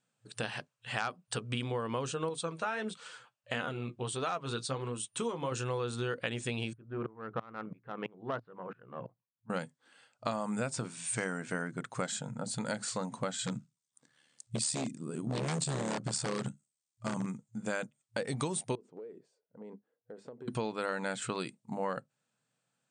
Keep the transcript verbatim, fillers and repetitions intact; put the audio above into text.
to ha- have to be more emotional sometimes? And also the opposite, someone who's too emotional, is there anything he could do to work on on becoming less emotional? Right. Um, that's a very, very good question. That's an excellent question. You see, we mentioned in an episode um, that it goes both ways. I mean, there are some people that are naturally more